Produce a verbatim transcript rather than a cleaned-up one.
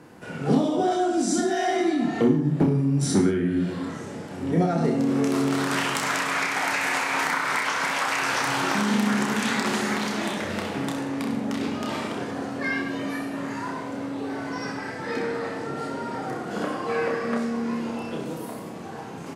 Open Sleigh. Open Sleigh. Terima kasih.